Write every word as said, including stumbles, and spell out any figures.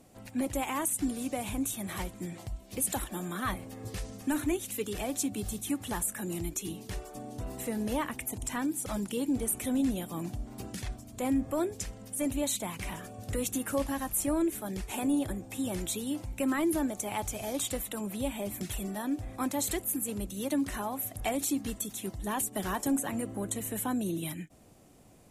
Mit der ersten Liebe Händchen halten ist doch normal. Noch nicht für die L G B T Q Plus Community. Für mehr Akzeptanz und gegen Diskriminierung. Denn bunt sind wir stärker. Durch die Kooperation von Penny und P and G gemeinsam mit der R T L-Stiftung Wir helfen Kindern unterstützen sie mit jedem Kauf L G B T Q Plus Beratungsangebote für Familien.